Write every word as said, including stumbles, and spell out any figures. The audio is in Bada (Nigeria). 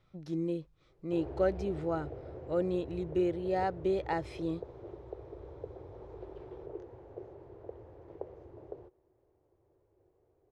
Guinée, ni Côte d'Ivoire, ni Libéria be afien.